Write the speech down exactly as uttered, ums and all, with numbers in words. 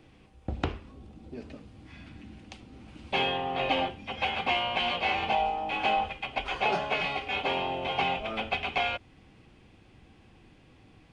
Ya está.